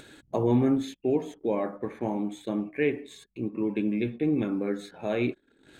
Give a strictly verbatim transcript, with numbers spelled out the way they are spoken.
A women's sports squad performs some tricks, including lifting members high